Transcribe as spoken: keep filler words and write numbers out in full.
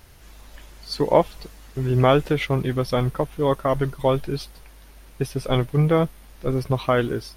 So oft, wie Malte schon über sein Kopfhörerkabel gerollt ist, ist es ein Wunder, dass es noch heil ist.